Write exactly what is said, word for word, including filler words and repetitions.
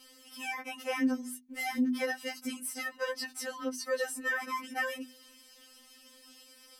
Candy candles, then get a fifteen stem bunch of tulips for just nine ninety-nine.